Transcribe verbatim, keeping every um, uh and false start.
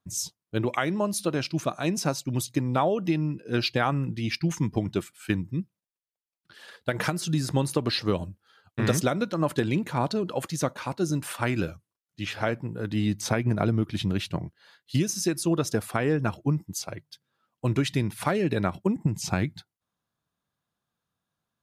Wenn du ein Monster der Stufe eins hast, du musst genau den äh, Sternen die Stufenpunkte finden, dann kannst du dieses Monster beschwören. Und mhm. das landet dann auf der Linkkarte und auf dieser Karte sind Pfeile. Die halten, die zeigen in alle möglichen Richtungen. Hier ist es jetzt so, dass der Pfeil nach unten zeigt. Und durch den Pfeil, der nach unten zeigt,